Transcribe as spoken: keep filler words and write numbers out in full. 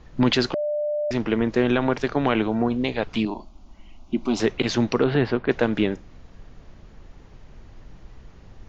Muchas cosas simplemente ven la muerte como algo muy negativo y pues es un proceso que también